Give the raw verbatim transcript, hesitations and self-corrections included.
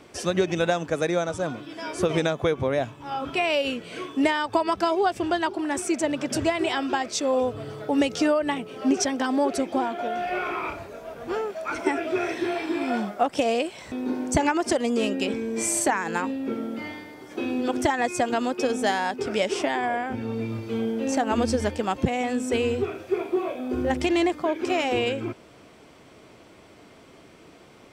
Unajua binadamu kazaliwa anasema. So vinakuepo, yeah. Okay. Na kwa mwaka huu elfu mbili na kumi na sita ni kitu gani ambacho umekiona ni changamoto kwako? Okay. Changamoto ni nyingi sana. Nakutana na changamoto za kibiashara, changamoto za kimapenzi, lakini niko okay.